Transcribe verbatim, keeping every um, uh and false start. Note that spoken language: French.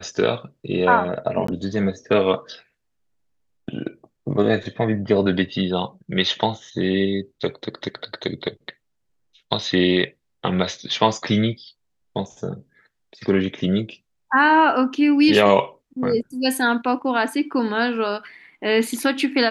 master. Et Ah, euh, alors ok. le deuxième master, je... ouais, j'ai pas envie de dire de bêtises, hein, mais je pense que c'est toc toc toc toc toc toc. Je pense que c'est un master. Je pense clinique. Je pense euh, psychologie clinique. Ah, ok, oui, Et je pense alors, ouais, que tu vois, c'est un parcours assez commun. Genre, euh, c'est soit tu fais la